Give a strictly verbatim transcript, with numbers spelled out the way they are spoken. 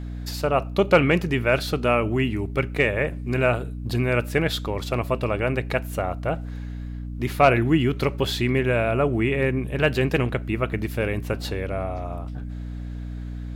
sarà totalmente diverso da Wii U, perché nella generazione scorsa hanno fatto la grande cazzata di fare il Wii U troppo simile alla Wii e, e la gente non capiva che differenza c'era